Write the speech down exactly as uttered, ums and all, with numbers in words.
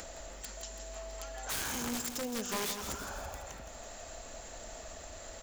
Никто не жил.